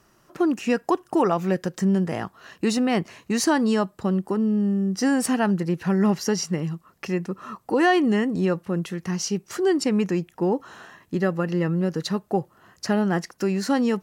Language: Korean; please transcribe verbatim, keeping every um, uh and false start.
이어폰 귀에 꽂고 러브레터 듣는데요. 요즘엔 유선 이어폰 꽂은 사람들이 별로 없어지네요. 그래도 꼬여있는 이어폰 줄 다시 푸는 재미도 있고 잃어버릴 염려도 적고 저는 아직도 유선 이어폰